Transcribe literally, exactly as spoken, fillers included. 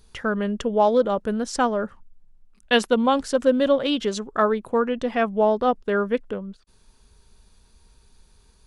determined to wall it up in the cellar, as the monks of the Middle Ages are recorded to have walled up their victims.